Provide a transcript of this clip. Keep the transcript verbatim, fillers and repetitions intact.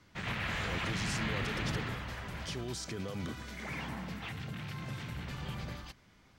実に当ててきたか、京介南部。